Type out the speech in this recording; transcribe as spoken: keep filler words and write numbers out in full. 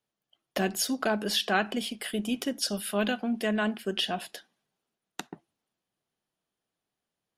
Dazu gab es staatliche Kredite zur Förderung der Landwirtschaft.